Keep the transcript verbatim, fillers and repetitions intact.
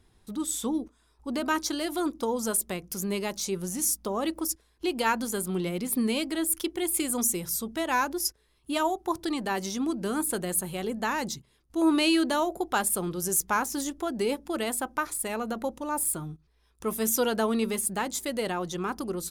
do Sul, o debate levantou os aspectos negativos históricos ligados às mulheres negras que precisam ser superados e a oportunidade de mudança dessa realidade por meio da ocupação dos espaços de poder por essa parcela da população. Professora da Universidade Federal de Mato Grosso